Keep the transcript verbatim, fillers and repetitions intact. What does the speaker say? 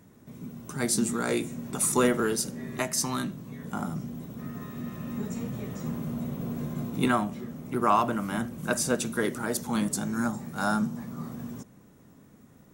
Price is Right. The flavor is excellent. Um, you know, you're robbing them, man. That's such a great price point. It's unreal. Um,